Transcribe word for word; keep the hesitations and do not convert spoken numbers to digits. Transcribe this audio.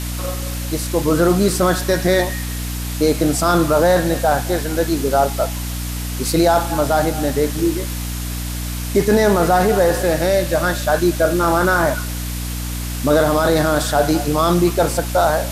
इसको बुजुर्गी समझते थे कि एक इंसान बग़ैर निकाह के ज़िंदगी गुजारता था। इसलिए आप मज़ाहिब में देख लीजिए, कितने मज़ाहिब ऐसे हैं जहाँ शादी करना मना है, मगर हमारे यहाँ शादी इमाम भी कर सकता है,